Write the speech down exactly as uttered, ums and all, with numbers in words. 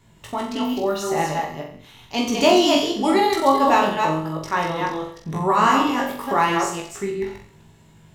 twenty-four seven. And today we're going to talk about a book titled Bride of Christ.